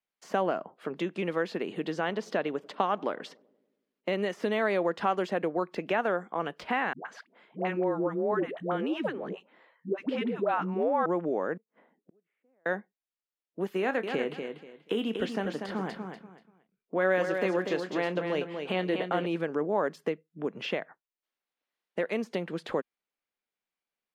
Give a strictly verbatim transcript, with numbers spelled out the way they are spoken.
Cello from Duke University, who designed a study with toddlers. In this scenario where toddlers had to work together on a task and were rewarded unevenly, the kid who got more reward would share with the other kid eighty percent of the time. Whereas if they were just randomly handed uneven rewards, they wouldn't share. Their instinct was toward